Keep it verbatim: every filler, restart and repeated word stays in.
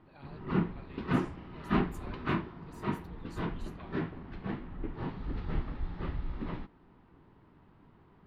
erhaltenen Palais aus der Zeit des Historismus dar.